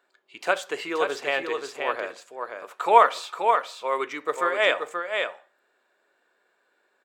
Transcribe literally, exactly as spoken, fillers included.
He touched the heel, touched of, his the heel to of his hand to his forehead. Of course, of course. Or would you prefer or would ale? You prefer ale?